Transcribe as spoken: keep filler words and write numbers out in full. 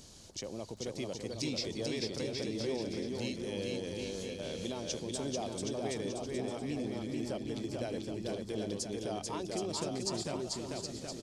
cioè una cooperativa che dice di avere trenta milioni di eh, bilancio consolidato, non avere una minima liquidità per liquidare appunto della mensilità, anche una sola mensilità